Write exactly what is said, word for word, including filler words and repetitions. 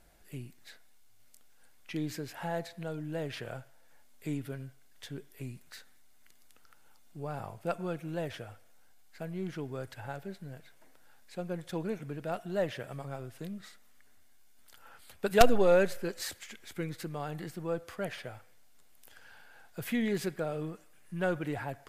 eat. Jesus had no leisure even to eat. Wow, that word leisure, it's an unusual word to have, isn't it? So I'm going to talk a little bit about leisure, among other things. But the other word that sp- springs to mind is the word pressure. A few years ago, nobody had